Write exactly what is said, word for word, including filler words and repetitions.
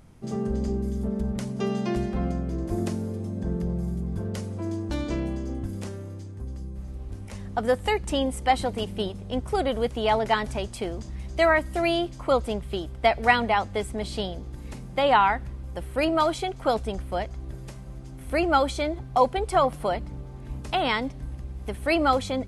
Of the thirteen specialty feet included with the Elegante two, there are three quilting feet that round out this machine. They are the free motion quilting foot, free motion open toe foot, and the free motion